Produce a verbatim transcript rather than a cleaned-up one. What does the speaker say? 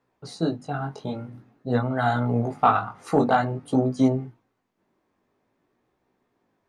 是家庭仍然无法负担租金